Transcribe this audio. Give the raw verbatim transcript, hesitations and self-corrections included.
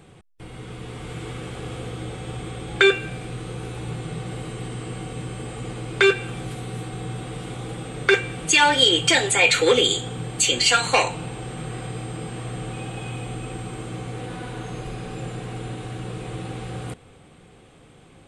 交易正在处理，请稍后。